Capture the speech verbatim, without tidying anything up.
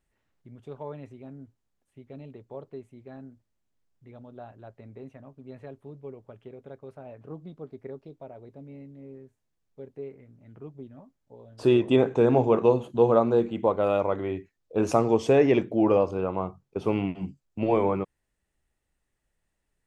y muchos jóvenes sigan, sigan el deporte y sigan, digamos, la, la tendencia, ¿no? Bien sea el fútbol o cualquier otra cosa, el rugby, porque creo que Paraguay también es fuerte en, en rugby, ¿no? O en, Sí, o- tiene, tenemos ver- dos, dos grandes equipos acá de rugby, el San José y el Curda se llama, que son muy buenos.